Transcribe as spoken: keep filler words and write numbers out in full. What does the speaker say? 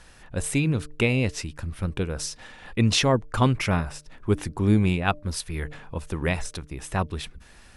A scene of gaiety confronted us, in sharp contrast with the gloomy atmosphere of the rest of the establishment.